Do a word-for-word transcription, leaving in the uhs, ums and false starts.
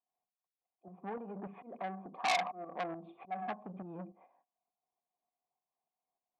ins wohlige Gefühl einzutauchen und vielleicht hast du die